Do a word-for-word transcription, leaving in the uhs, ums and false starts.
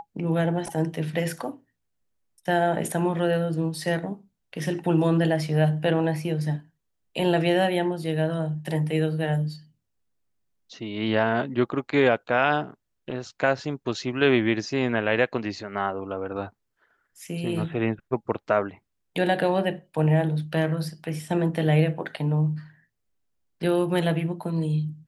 lugar bastante fresco. Está, estamos rodeados de un cerro, que es el pulmón de la ciudad, pero aún así, o sea, en la vida habíamos llegado a treinta y dos grados. Sí, ya, yo creo que acá es casi imposible vivir sin el aire acondicionado, la verdad. Si no, Sí, sería insoportable. yo le acabo de poner a los perros precisamente el aire porque no, yo me la vivo con mi